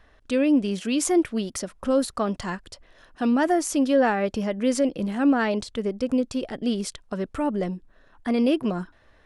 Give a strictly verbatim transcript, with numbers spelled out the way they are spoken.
During these recent weeks of close contact, her mother's singularity had risen in her mind to the dignity at least of a problem, an enigma.